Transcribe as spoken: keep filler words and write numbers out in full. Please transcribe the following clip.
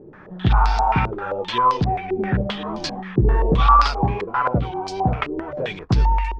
I love your energy. Sing it to me.